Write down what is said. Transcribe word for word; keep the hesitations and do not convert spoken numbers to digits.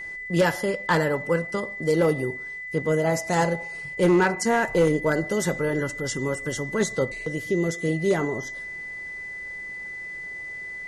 viaje al aeropuerto de Loiu, que podrá estar en marcha en cuanto se aprueben los próximos presupuestos. Dijimos que iríamos